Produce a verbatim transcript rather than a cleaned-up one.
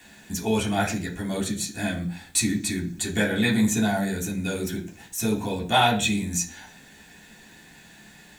It's automatically get promoted um, to, to, to better living scenarios, and those with so-called bad genes